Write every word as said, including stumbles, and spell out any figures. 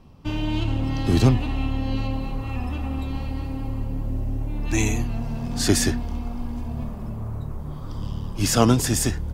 Duydun mu? Neyi? Sesi. İsa'nın sesi.